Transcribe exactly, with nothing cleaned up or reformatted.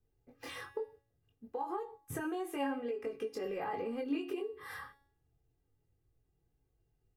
बहुत समय से हम लेकर के चले आ रहे हैं, लेकिन